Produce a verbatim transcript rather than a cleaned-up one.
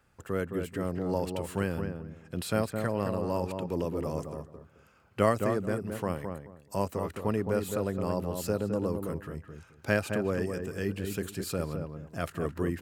Edgar's Journal lost a friend, and South Carolina lost a beloved author. Dorothea Benton Frank, author of twenty best-selling novels set in the Low Country, passed away at the age of sixty-seven after a brief